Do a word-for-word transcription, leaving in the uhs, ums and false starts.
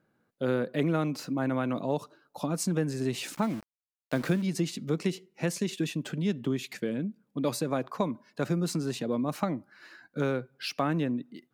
Äh, England, meiner Meinung nach auch. Kroatien, wenn sie sich fangen, dann können die sich wirklich hässlich durch ein Turnier durchquälen und auch sehr weit kommen. Dafür müssen sie sich aber mal fangen. Äh, Spanien,